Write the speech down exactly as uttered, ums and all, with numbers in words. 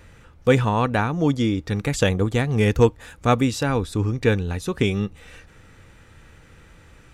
Vậy họ đã mua gì trên các sàn đấu giá nghệ thuật và vì sao xu hướng trên lại xuất hiện?